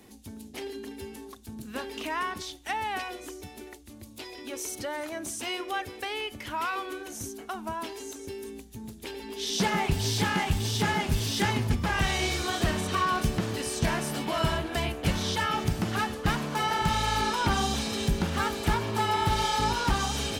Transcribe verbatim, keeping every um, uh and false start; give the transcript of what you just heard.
The catch is you stay and see what becomes of us. Shake, shake, shake, shake the frame of this house. Distress the word, make it shout. Ha ha ha, ha ha ha.